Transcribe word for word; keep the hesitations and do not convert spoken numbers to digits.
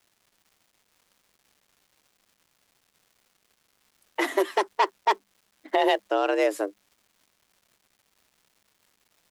Evet, doğru diyorsun.